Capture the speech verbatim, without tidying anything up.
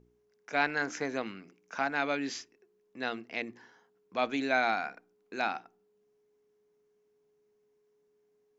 Cannabism, cannabism, and Vavilala.